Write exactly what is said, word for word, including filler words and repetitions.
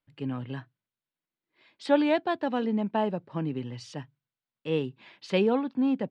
markkinoilla. Se oli epätavallinen päivä Ponyvillessä. Ei, se ei ollut niitä